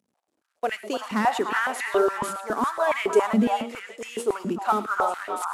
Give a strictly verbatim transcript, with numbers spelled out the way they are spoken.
When a thief has your passwords, your online identity could easily be compromised.